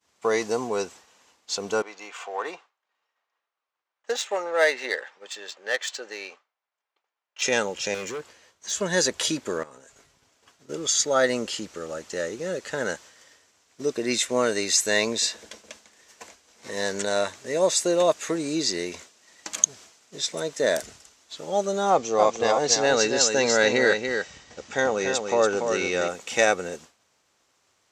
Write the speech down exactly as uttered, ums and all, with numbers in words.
sprayed them with some W D forty. This one right here, which is next to the channel changer, this one has a keeper on it. A little sliding keeper like that. You gotta kind of look at each one of these things. And uh, they all slid off pretty easy. Just like that. So all the knobs are off now. Off Incidentally, now. Incidentally, this thing, this right, thing here, right here apparently, apparently is part, is part of the, of the uh, cabinet.